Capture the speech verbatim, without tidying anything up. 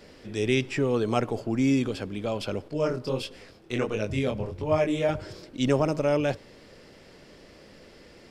Derecho de marcos jurídicos aplicados a los puertos, en operativa portuaria, y nos van a traer la